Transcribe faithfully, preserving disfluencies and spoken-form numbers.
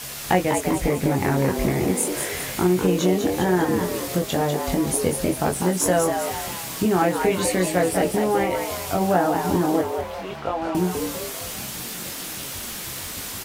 I guess, compared to my outer appearance on occasion, um, which I tend to stay, stay positive. So, you know, I was pretty discouraged. I was like, you know what? Oh well, you know what? Keep going.